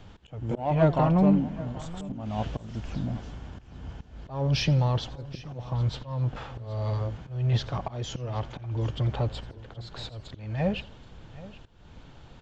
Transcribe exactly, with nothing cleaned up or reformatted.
Իրականում սկսում են արտադրությունը Տավուշի մարզպետի փոխանցմամբ նույնիսկ այսօր արդեն գործընթացը պետք է սկսած լիներ